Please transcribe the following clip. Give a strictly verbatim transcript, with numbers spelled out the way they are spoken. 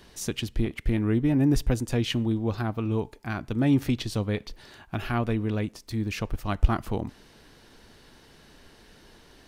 such as P H P and Ruby, and in this presentation we will have a look at the main features of it and how they relate to the Shopify platform.